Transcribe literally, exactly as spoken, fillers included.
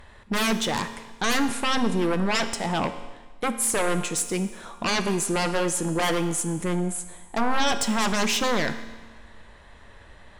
Now, Jack, I'm fond of you and want to help. It's so interesting, all these lovers and weddings and things, and we ought to have our share."